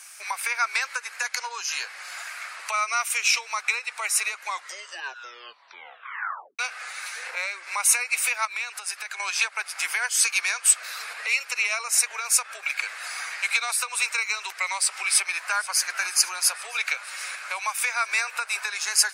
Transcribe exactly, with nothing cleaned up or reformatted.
uma ferramenta de tecnologia. O Paraná fechou uma grande parceria com a Google, né? É, uma série de ferramentas de tecnologia para diversos segmentos, entre elas segurança pública. E o que nós estamos entregando para a nossa Polícia Militar, para a Secretaria de Segurança Pública, é uma ferramenta de inteligência artificial